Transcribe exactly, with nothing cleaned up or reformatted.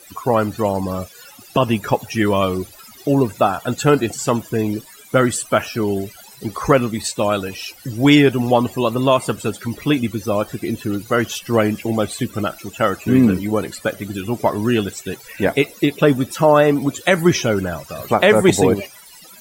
crime drama, buddy cop duo, all of that, and turned it into something very special, incredibly stylish, weird and wonderful. Like the last episode's completely bizarre. Took it into a very strange, almost supernatural territory mm. that you weren't expecting because it was all quite realistic. Yeah. It, it played with time, which every show now does. Flat every single. Boy.